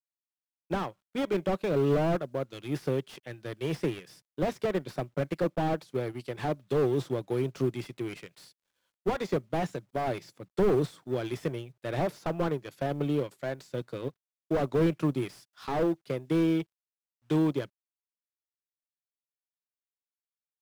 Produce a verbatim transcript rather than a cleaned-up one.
Now, we have been talking a lot about the research and the naysayers. Let's get into some practical parts where we can help those who are going through these situations. What is your best advice for those who are listening that have someone in their family or friend circle who are going through this? How can they do their